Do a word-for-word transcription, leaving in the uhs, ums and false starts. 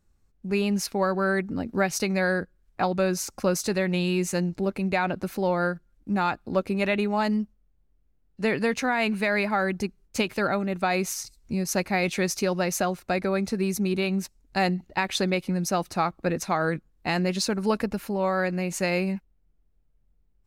leans forward, like resting their elbows close to their knees and looking down at the floor, not looking at anyone. They're they're trying very hard to take their own advice, you know, psychiatrist, heal thyself, by going to these meetings and actually making themselves talk, but it's hard. And they just sort of look at the floor and they say,